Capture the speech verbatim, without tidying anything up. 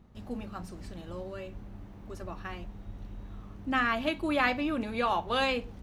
นี่กูมีความสุขที่สุดในโลกเว้ยกูจะบอกให้นายให้กูย้ายไปอยู่นิวยอร์กเว้ย